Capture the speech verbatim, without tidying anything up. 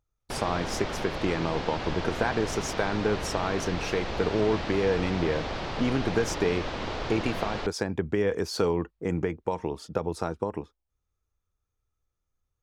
size six hundred fifty milliliter bottle, because that is the standard size and shape that all beer in India, even to this day, eighty-five percent of beer is sold in big bottles, double-sized bottles.